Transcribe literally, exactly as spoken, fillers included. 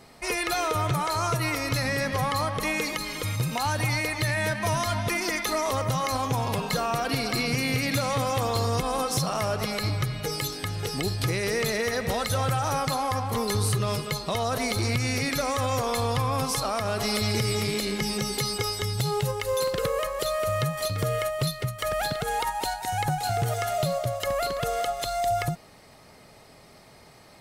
मारिले बटी मारिले बटी क्रोध मंजारिलो सारी मुखे भज राम कृष्ण हरिलो सारी